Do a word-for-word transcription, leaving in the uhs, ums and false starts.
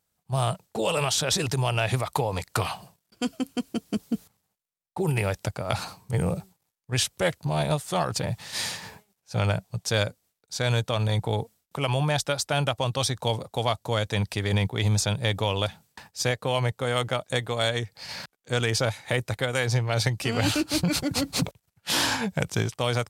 Mä oon kuolemassa ja silti mä oon näin hyvä koomikko. Kunnioittakaa minua. Respect my authority. Se, on, mutta se, se nyt on niin kuin, kyllä mun mielestä stand-up on tosi kova, kova koetinkivi niin kuin ihmisen egolle. Se koomikko, jonka ego ei ölise, heittäkööt ensimmäisen kiven. Et siis toiset